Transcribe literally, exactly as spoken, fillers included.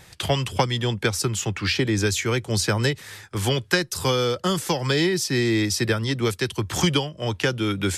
trente-trois millions de personnes sont touchées. Les assurés concernés vont être euh, informés. Ces, ces derniers doivent être prudents en cas de, de